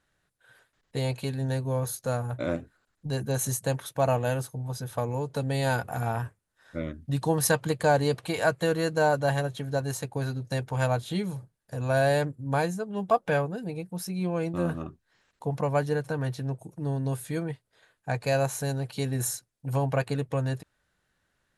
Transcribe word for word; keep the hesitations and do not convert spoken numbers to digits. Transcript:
Tem aquele negócio da, É, de- desses tempos paralelos, como você falou, também a, a é, de como se aplicaria, porque a teoria da, da relatividade, essa coisa do tempo relativo, ela é mais no no papel, né? Ninguém conseguiu ainda aham, comprovar diretamente. No, no, no filme, aquela cena que eles vão para aquele planeta